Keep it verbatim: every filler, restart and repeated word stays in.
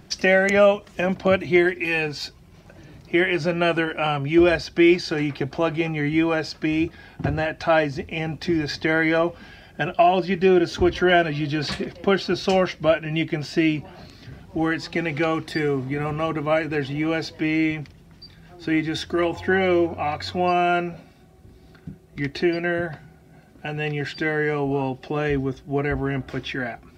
Stereo input. Here is here is another um, U S B, so you can plug in your U S B and that ties into the stereo. And all you do to switch around is you just push the source button and you can see where it's going to go to. You know, no device. There's a U S B. So you just scroll through aux one, your tuner, and then your stereo will play with whatever input you're at.